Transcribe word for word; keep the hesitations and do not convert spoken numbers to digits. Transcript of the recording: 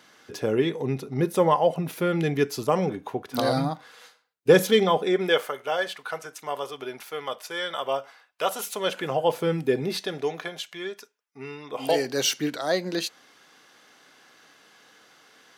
Terry und Midsommar auch ein Film, den wir zusammen geguckt haben. Ja. Deswegen auch eben der Vergleich, du kannst jetzt mal was über den Film erzählen, aber das ist zum Beispiel ein Horrorfilm, der nicht im Dunkeln spielt. Hor- nee, der spielt eigentlich